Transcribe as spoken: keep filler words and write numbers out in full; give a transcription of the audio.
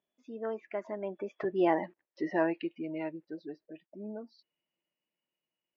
Ha sido escasamente estudiada. Se sabe que tiene hábitos vespertinos.